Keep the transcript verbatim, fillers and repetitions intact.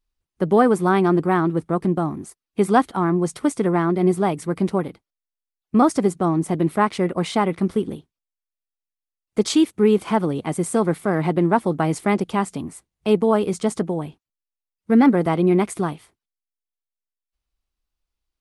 The boy was lying on the ground with broken bones. His left arm was twisted around and his legs were contorted. Most of his bones had been fractured or shattered completely. The chief breathed heavily as his silver fur had been ruffled by his frantic castings. A boy is just a boy. Remember that in your next life.